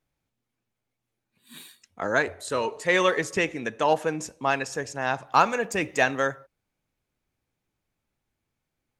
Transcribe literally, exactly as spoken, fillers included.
All right. So Taylor is taking the Dolphins minus six and a half. I'm going to take Denver.